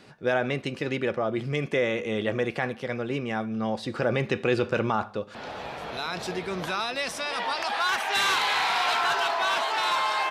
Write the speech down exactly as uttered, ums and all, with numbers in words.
veramente incredibile. Probabilmente eh, gli americani che erano lì mi hanno sicuramente preso per matto. Lancio di Gonzalez, la palla passa!